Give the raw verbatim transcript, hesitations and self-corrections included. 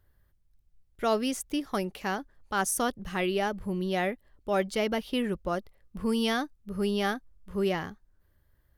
প্ৰৱিষ্টি সংখ্যা পাঁচত ভাৰিয়া ভূমিয়াৰ পৰ্যায়বাসীৰ ৰূপত ভূঞা ভূইঞা ভূয়া